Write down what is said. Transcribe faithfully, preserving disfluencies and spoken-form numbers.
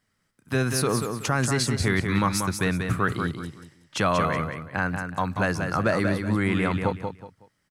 The, the sort, sort of transition, transition period, period must have been pretty jarring and, and unpleasant. I bet he was really unpopular.